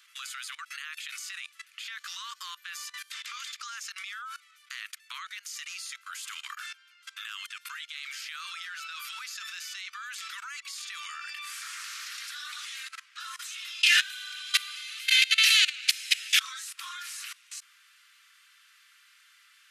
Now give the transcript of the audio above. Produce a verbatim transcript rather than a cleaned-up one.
Bliss Resort in Action City, Check Law Office, Coast Glass and Mirror, and Bargain City Superstore. Now with the pregame show, here's the voice of the Sabres, Greg Stewart.